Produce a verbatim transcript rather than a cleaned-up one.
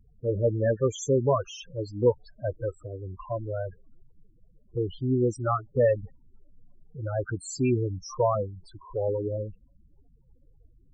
They had never so much as looked at their fallen comrade, for he was not dead, and I could see him trying to crawl away.